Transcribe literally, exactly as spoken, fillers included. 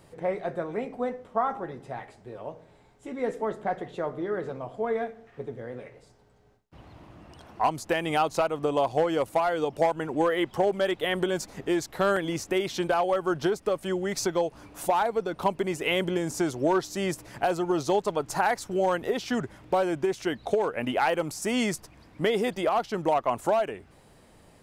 Pay a delinquent property tax bill. C B S four's Patrick Shelvier is in La Jolla with the very latest. I'm standing outside of the La Jolla Fire Department where a ProMedic ambulance is currently stationed. However, just a few weeks ago, five of the company's ambulances were seized as a result of a tax warrant issued by the district court, and the items seized may hit the auction block on Friday.